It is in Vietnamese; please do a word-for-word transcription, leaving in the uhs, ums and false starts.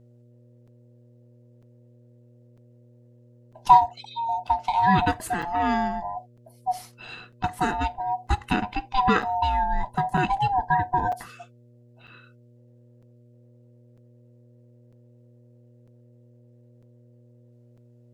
Chắc không phải là đặc sản là đặc sản là tất cả các cái bạn đều không phải là một người bộ.